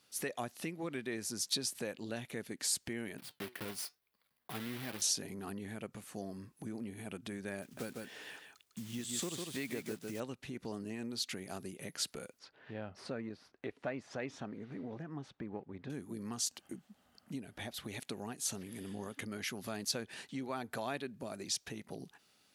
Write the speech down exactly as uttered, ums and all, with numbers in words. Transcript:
So I think what it is is just that lack of experience, because I knew how to sing, I knew how to perform, we all knew how to do that, but, but you, you sort, sort of figure, figure that, that the other people in the industry are the experts. Yeah. So you, if they say something, you think, well, that must be what we do. We must, you know, perhaps we have to write something in a more commercial vein. So you are guided by these people